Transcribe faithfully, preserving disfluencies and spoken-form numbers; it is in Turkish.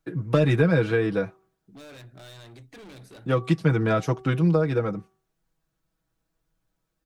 Bari değil mi? R ile. Bari aynen. Gittin mi yoksa? Yok gitmedim ya. Çok duydum da gidemedim.